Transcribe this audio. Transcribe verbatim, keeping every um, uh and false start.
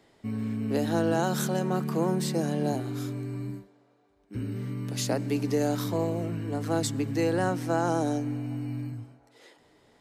והלך למקום שהלך, פשט בגדי החול, לבש בגדי לבן,